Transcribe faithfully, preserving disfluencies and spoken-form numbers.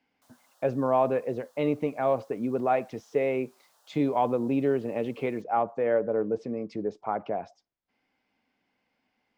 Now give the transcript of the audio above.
Esmeralda, is there anything else that you would like to say to all the leaders and educators out there that are listening to this podcast?